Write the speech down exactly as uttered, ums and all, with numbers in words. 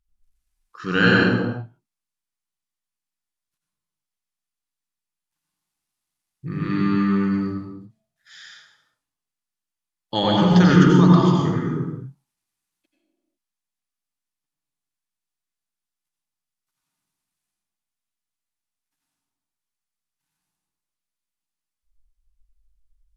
그래? 음, 어, 힌트를 좀만 더 줘볼래?